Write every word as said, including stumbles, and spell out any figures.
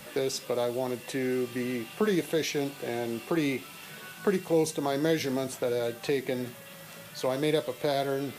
this, but I wanted to be pretty efficient and pretty pretty close to my measurements that I had taken. So I made up a pattern